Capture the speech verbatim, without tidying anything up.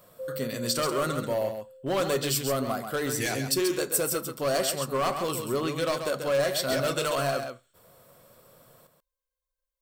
and they start running the ball, one, they just run like crazy, yeah. and two, that sets up the play action where Garoppolo's really good off that play action. I know they don't have